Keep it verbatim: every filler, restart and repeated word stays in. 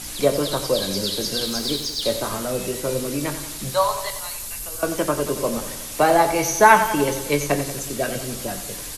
Ya tú estás fuera, ya el centro de Madrid, que estás al lado del Tirso de Molina, ¿dónde no hay un restaurante para que tú comas? Para que sacies esa necesidad de limpiarte.